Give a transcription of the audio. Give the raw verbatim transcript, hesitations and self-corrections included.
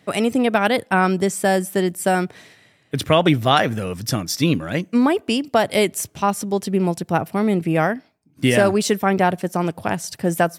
anything about it. Um, this says that it's... Um, it's probably Vive, though, if it's on Steam, right? Might be, but it's possible to be multi-platform in V R. Yeah. So we should find out if it's on the Quest, because that's